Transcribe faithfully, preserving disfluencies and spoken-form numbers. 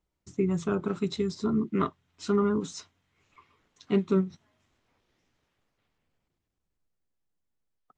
Investigación, otro fichero, esto no, no, eso no me gusta. Entonces,